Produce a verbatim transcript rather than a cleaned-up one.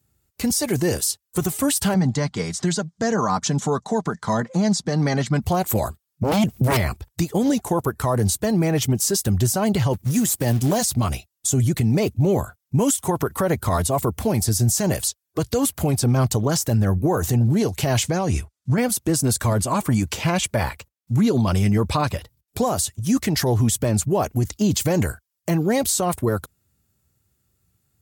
Consider this. For the first time in decades, there's a better option for a corporate card and spend management platform. Meet Ramp, the only corporate card and spend management system designed to help you spend less money so you can make more. Most corporate credit cards offer points as incentives, but those points amount to less than their worth in real cash value. Ramp's business cards offer you cash back, real money in your pocket. Plus, you control who spends what with each vendor. And Ramp's software